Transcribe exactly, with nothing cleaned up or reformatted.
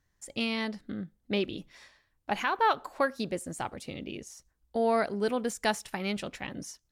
And hmm, maybe. But how about quirky business opportunities or little discussed financial trends?